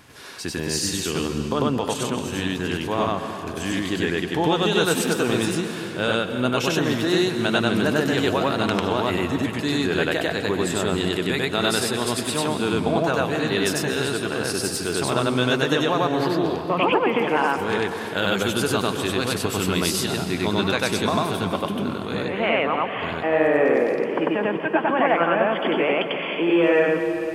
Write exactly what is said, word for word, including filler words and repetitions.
C'est ainsi sur une bonne portion du territoire du Québec. Et pour revenir là-dessus cet après-midi, euh, ma prochaine invitée, Mme Nathalie Roy, Mme Roy est députée de la C A Q, la Coalition Avenir Québec, dans la circonscription de Montarville, et elle s'intéresse de près à cette situation. Mme Nathalie Roy, bonjour. Bonjour, M. Gérard. Oui. Euh, je vous disais tantôt, c'est vrai que c'est pas seulement ici, hein, des comptes de taxes qui augmentent, c'est partout. Oui. C'est vrai, bon. Euh, c'est un peu partout à la grandeur du Québec. Et... Euh,